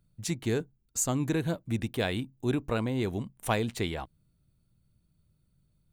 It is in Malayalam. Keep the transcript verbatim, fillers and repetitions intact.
ജിക്ക് സംഗ്രഹ വിധിക്കായി ഒരു പ്രമേയവും ഫയൽ ചെയ്യാം.